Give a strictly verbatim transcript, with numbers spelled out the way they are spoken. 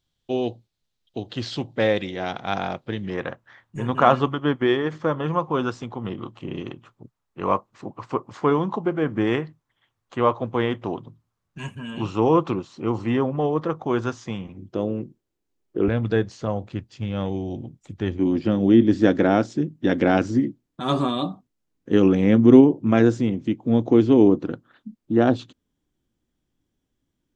o, o que supere a, a primeira. E no caso do Uhum. B B B foi a mesma coisa assim comigo, que tipo, eu, a- fo- foi, foi o único B B B que eu acompanhei todo. Os Uhum. outros eu via uma outra coisa assim. Então eu lembro da edição que tinha o que teve o Jean Willis e a Grace e a Grazi. Aham. Eu lembro, mas assim, fica uma coisa ou outra. E acho